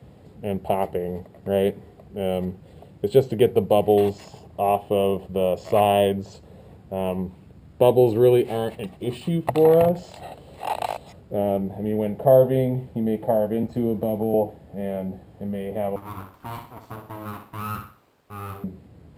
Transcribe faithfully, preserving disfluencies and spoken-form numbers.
and popping, right? Um, it's just to get the bubbles off of the sides. Um, bubbles really aren't an issue for us. Um, I mean, when carving, you may carve into a bubble, and it may have a